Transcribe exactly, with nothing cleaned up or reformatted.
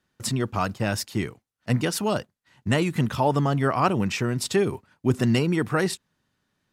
in your podcast queue. And guess what? Now you can call them on your auto insurance too with the Name Your Price.